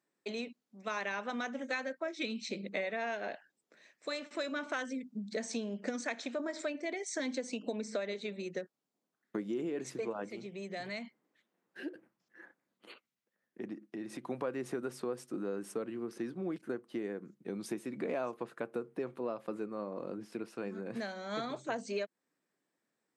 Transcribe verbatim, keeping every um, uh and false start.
Ele varava a madrugada com a gente, era foi foi uma fase, assim, cansativa, mas foi interessante, assim, como história de vida. Foi guerreiro esse Vlad. Experiência de vida, né? Ele, ele se compadeceu da, sua, da história de vocês muito, né? Porque eu não sei se ele ganhava pra ficar tanto tempo lá fazendo as instruções, né? Não, fazia